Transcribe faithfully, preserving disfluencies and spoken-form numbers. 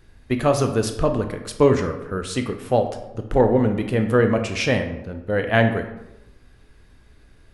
Because of this public exposure of her secret fault, the poor woman became very much ashamed and very angry.